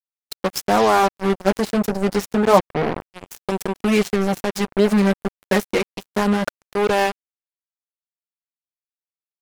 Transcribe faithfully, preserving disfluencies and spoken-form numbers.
powstała w dwa tysiące dwudziestym roku. Skoncentruje się w zasadzie głównie na tych kwestiach i stanach, które